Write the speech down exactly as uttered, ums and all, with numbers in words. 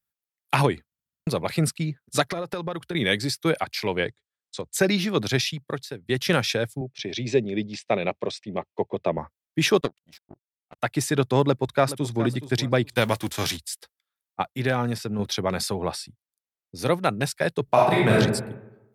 Ahoj, Honza Vlachinský, zakladatel baru, který neexistuje, a člověk, co celý život řeší, proč se většina šéfů při řízení lidí stane naprostýma kokotama. Píšu o tom knížku a taky si do tohohle podcastu zvu lidi, kteří mají k tématu co říct. A ideálně se mnou třeba nesouhlasí. Zrovna dneska je to Patrik Medřický,